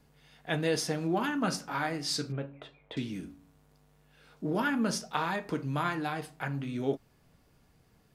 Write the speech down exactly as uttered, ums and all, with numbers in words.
And they're saying, why must I submit to you? Why must I put my life under your?